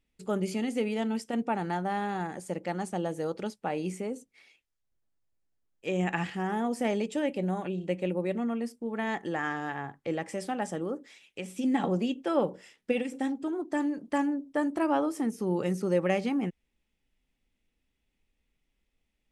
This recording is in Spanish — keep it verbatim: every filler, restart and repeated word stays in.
condiciones de vida no están para nada cercanas a las de otros países. Eh, ajá, o sea, el hecho de que no, de que el gobierno no les cubra la, el acceso a la salud es inaudito, pero están como tan, tan, tan trabados en su, en su debraye mental.